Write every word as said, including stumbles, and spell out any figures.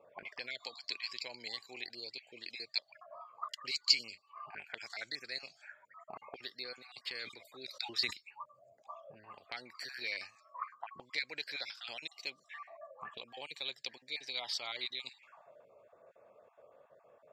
Kita nampak betul dia tu comel, kulit dia tu kulit dia tak licin. Ha, kalau tak ada kita tengok kulit dia ni macam berkutu sikit. Hmm, panggil kerah. Pegang pun dia kerah. Ha, ni kita kalau bawah ni kalau kita pegang kita rasa air dia ni.